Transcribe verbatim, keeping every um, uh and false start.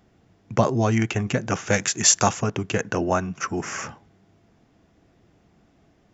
But while you can get the facts, it's tougher to get the one truth.